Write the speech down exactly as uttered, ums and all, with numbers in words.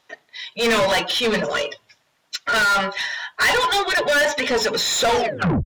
you know, like humanoid. Um, I don't know what it was because it was so